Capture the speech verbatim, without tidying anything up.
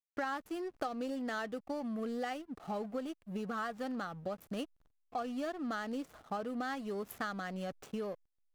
प्राचीन तमिलनाडुको मुल्लाई भौगोलिक विभाजनमा बस्ने अय्यर मानिसहरूमा यो सामान्य थियो।